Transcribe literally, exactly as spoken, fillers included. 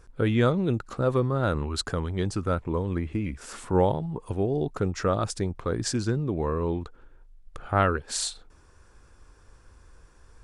A young and clever man was coming into that lonely heath from, of all contrasting places in the world, Paris.